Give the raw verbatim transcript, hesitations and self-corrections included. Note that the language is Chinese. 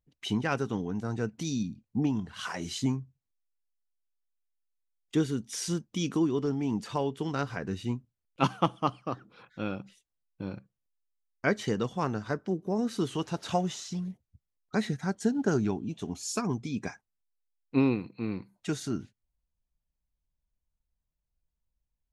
评价这种文章叫地命海星，就是吃地沟油的命，操中南海的心。嗯嗯，而且的话呢，还不光是说他操心，而且他真的有一种上帝感。嗯嗯，就是